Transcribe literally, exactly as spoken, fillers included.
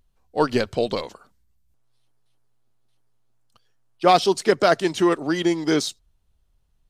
or get pulled over. Josh, let's get back into it, reading this